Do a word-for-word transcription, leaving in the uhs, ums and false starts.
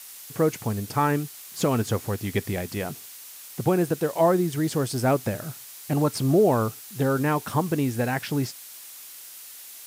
approach, point in time, so on and so forth. You get the idea. The point is that there are these resources out there. And what's more, there are now companies that actually